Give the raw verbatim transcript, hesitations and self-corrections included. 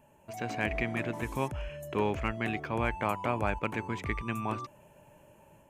Side के mirror देखो तो फ्रंट में लिखा हुआ है टाटा। वाइपर देखो इसके कितने मस्त